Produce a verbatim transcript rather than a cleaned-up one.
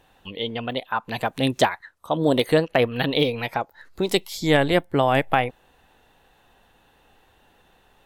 ผมเองยังไม่ได้อัพนะครับเนื่องจากข้อมูลในเครื่องเต็มนั่นเองนะครับเพิ่งจะเคลียร์เรียบร้อยไป